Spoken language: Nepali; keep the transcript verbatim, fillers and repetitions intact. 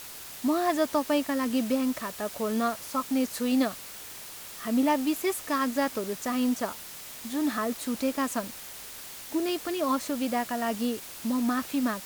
म आज तपाईँका लागि ब्याङ्क खाता खोल्न सक्ने छुइनँ। हामीलाई विशेष कागजातहरू चाहिन्छ जुन हाल छुटेका छन्। कुनै पनि असुविधाका लागि म माफी माग्छु।